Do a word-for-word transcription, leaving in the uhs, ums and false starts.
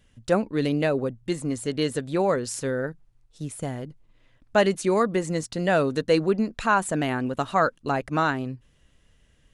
"Don't really know what business it is of yours, sir," he said, "but it's your business to know that they wouldn't pass a man with a heart like mine."